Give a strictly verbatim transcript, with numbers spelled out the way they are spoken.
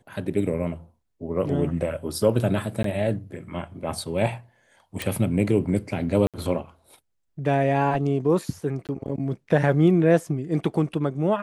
حد بيجري ورانا، والر- اه. وال- والظابط على الناحيه التانيه قاعد ب- مع مع السواح، وشافنا بنجري وبنطلع الجبل بسرعه. ده يعني بص، انتوا متهمين رسمي، انتوا كنتوا مجموعة